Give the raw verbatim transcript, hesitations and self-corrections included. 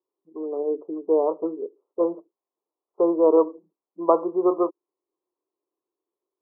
नहीं ठीक है यार, सही सही सही कह रहे हो। बाकी चीजों पे